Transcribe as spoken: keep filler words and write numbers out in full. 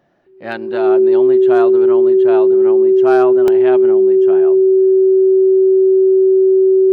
And uh, I'm the only child of an only child of an only child, and I have an only child.